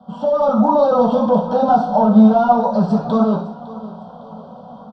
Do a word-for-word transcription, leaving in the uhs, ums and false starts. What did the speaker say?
Son algunos de los otros temas olvidados el sector